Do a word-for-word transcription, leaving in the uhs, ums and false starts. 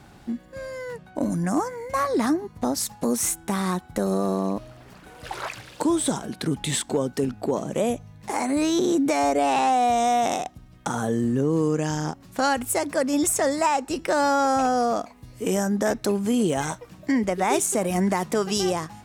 Un'onda l'ha un po' spostato. Cos'altro ti scuote il cuore? Ridere. Allora... Forza con il solletico! È andato via? Deve essere andato via.